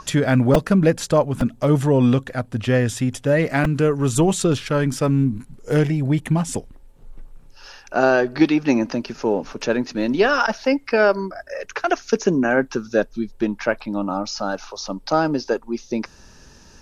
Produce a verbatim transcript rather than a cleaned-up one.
To and welcome. Let's start with an overall look at the J S E today and uh, resources showing some early weak muscle. Uh, good evening, and thank you for, for chatting to me. And yeah, I think um, it kind of fits a narrative that we've been tracking on our side for some time, is that we think